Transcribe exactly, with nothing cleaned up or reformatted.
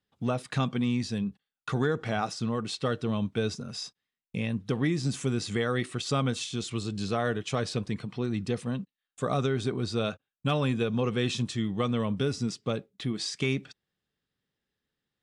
left companies and career paths in order to start their own business. And the reasons for this vary. For some, it's just was a desire to try something completely different. For others, it was uh, not only the motivation to run their own business, but to escape